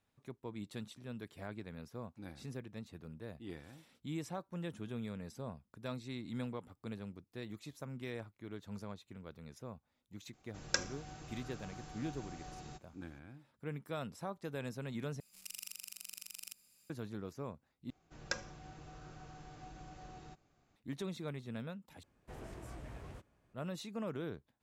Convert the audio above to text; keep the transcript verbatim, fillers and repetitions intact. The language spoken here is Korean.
학교법이 이천칠 년도 개학이 되면서 네. 신설이 된 제도인데 예. 이 사학분야조정위원회에서 그 당시 이명박 박근혜 정부 때 육십삼 개 학교를 정상화시키는 과정에서 육십 개 학교를 비리재단에게 돌려줘 버리게 됐습니다. 네. 그러니까 사학재단에서는 이런 생각을 저질러서 일정 시간이 지나면 다시 라는 시그널을